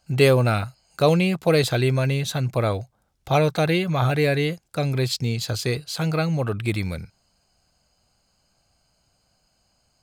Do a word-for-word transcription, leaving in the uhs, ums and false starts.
देवना गावनि फरायसालिमानि सानफोराव भारतारि माहारियारि कंग्रेसनि सासे सांग्रां मददगिरिमोन।